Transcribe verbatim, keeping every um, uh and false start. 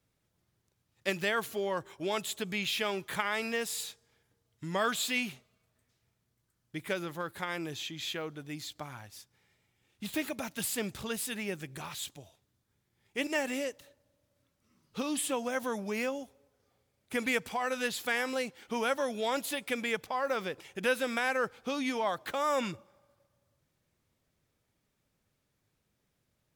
and therefore wants to be shown kindness, mercy, because of her kindness she showed to these spies. You think about the simplicity of the gospel. Isn't that it? Whosoever will can be a part of this family. Whoever wants it can be a part of it. It doesn't matter who you are. Come.